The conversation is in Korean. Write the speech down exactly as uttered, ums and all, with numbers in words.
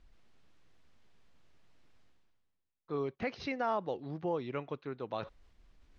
그 택시나 뭐 우버 이런 것들도 막